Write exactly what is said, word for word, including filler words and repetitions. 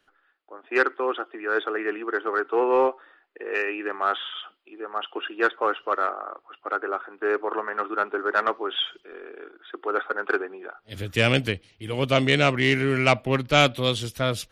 conciertos, actividades al aire libre sobre todo, eh, y demás y demás cosillas pues para pues para que la gente por lo menos durante el verano pues eh, se pueda estar entretenida. Efectivamente. Y luego también abrir la puerta a todas estas